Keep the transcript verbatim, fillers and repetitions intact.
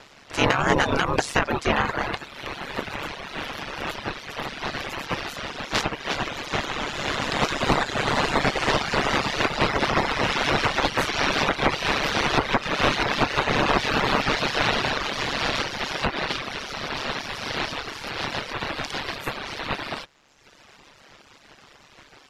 seventy-nine at number seventy-nine.